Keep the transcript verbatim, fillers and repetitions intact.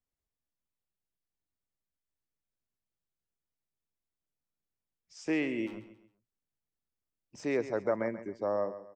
Sí, sí, exactamente. O sea,